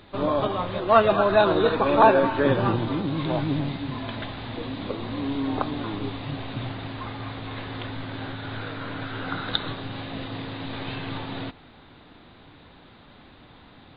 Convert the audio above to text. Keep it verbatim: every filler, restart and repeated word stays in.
الله يا مولانا يصلح حالك.